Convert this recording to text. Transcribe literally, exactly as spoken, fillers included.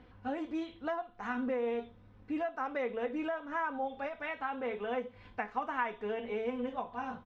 เฮ้ยพี่เริ่มตามเบรกพี่เริ่มตามเบรกเลยพี่เริ่มห้าโมงเป๊ะๆตามเบรกเลยแต่เขาถ่ายเกินเองนึกออกป่ะ